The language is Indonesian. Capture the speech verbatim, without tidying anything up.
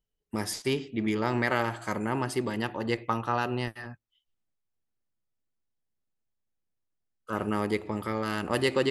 masih dibilang merah karena masih banyak ojek pangkalannya. Karena ojek pangkalan, ojek-ojek